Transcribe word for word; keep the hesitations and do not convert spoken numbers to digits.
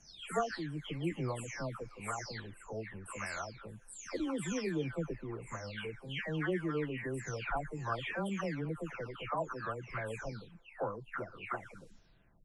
Likely you can meet me on the campus and laughingly scold me for my absence, but he was really in sympathy with my ambition, and regularly gave me a passing mark and my unit of credit without regard to my attendance, or rather lack of it.